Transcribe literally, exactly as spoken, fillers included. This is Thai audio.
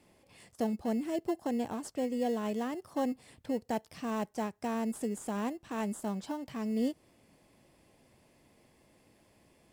ส่งผลให้ผู้คนในออสเตรเลียหลายล้านคนถูกตัดขาดจากการสื่อสารผ่านสองช่องทางนี้